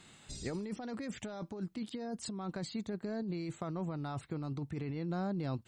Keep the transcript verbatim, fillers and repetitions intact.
Eo amin'ny fanehoan-kevitra politika tsy mankasitraka ny fanaovana fikonan-doam-pirenena ny